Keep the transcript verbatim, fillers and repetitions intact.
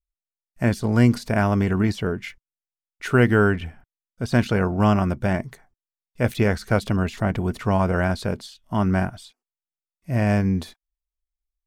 and its links to Alameda Research triggered essentially a run on the bank. F T X customers tried to withdraw their assets en masse. And